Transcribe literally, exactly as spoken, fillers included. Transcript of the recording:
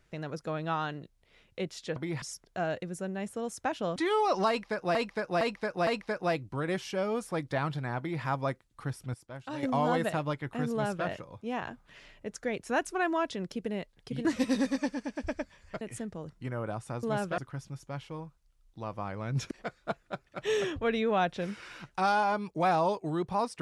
thing that was going on. It's just, uh, it was a nice little special. Do you like that, like that, like that, like that, like British shows like Downton Abbey have like Christmas special? They always it. have like a Christmas special. It. Yeah, it's great. So that's what I'm watching. Keeping it, keeping it, it's simple. You know what else has love a Christmas special? Love Island. What are you watching? Um, well, RuPaul's